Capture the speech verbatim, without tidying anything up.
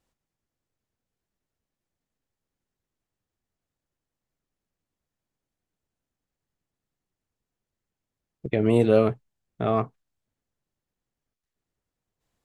جميل أوي. اه.